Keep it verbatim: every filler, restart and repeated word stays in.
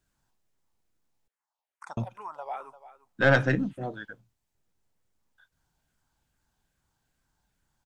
كان قبله ولا بعده؟ لا لا تقريبا في حاجه زي كده.